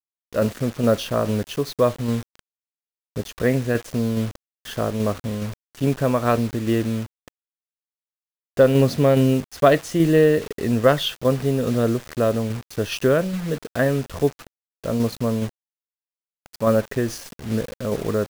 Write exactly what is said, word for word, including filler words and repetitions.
dann fünfhundert Schaden mit Schusswaffen, mit Sprengsätzen Schaden machen, Teamkameraden beleben. Dann muss man zwei Ziele in Rush, Frontlinie unter Luftladung zerstören mit einem Trupp. Dann muss man zweihundert Kills mit, äh, oder